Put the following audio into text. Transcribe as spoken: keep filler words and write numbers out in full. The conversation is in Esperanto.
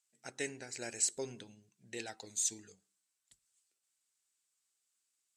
Atendas la respondon de la konsulo.